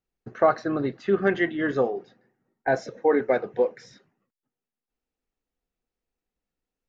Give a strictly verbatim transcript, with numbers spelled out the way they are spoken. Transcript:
approximately two hundred years old, as supported by the books.